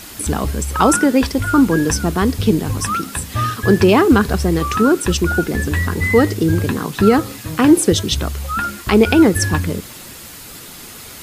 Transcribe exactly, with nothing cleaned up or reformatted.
Laufes, ausgerichtet vom Bundesverband Kinderhospiz. Und der macht auf seiner Tour zwischen Koblenz und Frankfurt, eben genau hier, einen Zwischenstopp. Eine Engelsfackel.